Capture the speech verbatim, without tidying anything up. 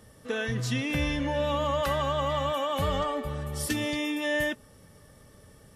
等寂寞。